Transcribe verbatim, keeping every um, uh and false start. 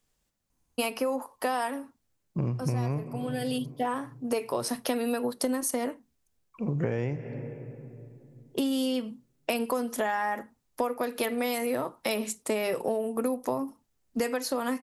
Tenía que buscar, o sea, hacer como una Ujú. lista de cosas que a mí me gusten hacer Ok. y encontrar por cualquier medio este, un grupo de personas